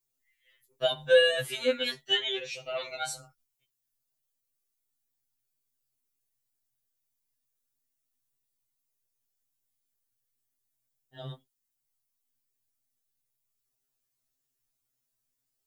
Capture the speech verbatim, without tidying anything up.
طب في ايه من التاني غير الشطرنج مثلا؟